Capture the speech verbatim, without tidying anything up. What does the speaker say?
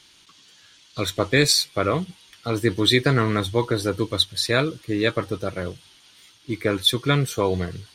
Els papers, però, els dipositen en unes boques de tub especial que hi ha pertot arreu, i que els xuclen suaument.